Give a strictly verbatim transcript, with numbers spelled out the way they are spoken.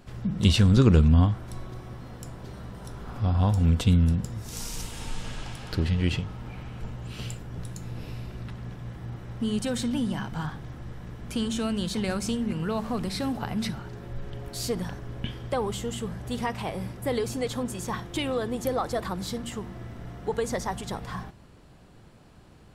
以前有这个人吗？好，好，我们进主线剧情。你就是莉亚吧？听说你是流星陨落后的生还者。是的，但我叔叔迪卡凯恩在流星的冲击下坠入了那间老教堂的深处。我本想下去找他。